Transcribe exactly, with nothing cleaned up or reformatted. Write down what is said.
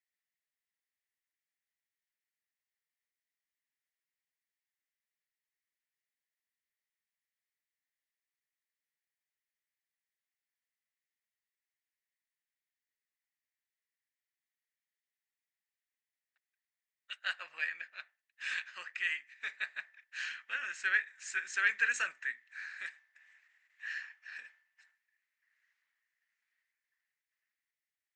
Bueno, ok. Bueno, se ve, se, se ve interesante.